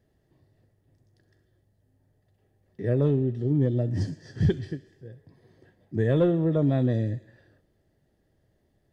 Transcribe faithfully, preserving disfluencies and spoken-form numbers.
இளவு வீட்டிலேருந்து எல்லாத்தையும் இந்த இளவு வீடை நான்